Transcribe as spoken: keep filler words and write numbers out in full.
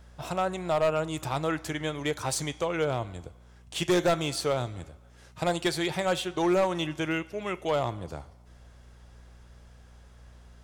하나님 나라라는 이 단어를 들으면 우리의 가슴이 떨려야 합니다. 기대감이 있어야 합니다. 하나님께서 행하실 놀라운 일들을 꿈을 꿔야 합니다.